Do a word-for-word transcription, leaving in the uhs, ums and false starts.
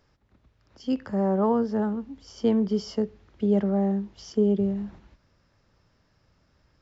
дикая роза семьдесят первая серия